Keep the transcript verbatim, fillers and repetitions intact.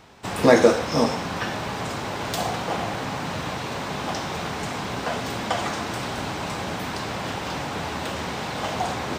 Like that. Oh.